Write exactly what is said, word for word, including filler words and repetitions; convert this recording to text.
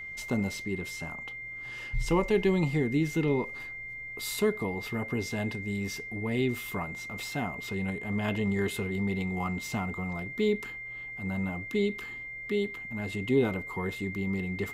than the speed of sound. So what they're doing here, these little circles represent these wave fronts of sound. So, you know, imagine you're sort of emitting one sound going like beep, and then a beep, beep, and as you do that, of course, you'd be emitting different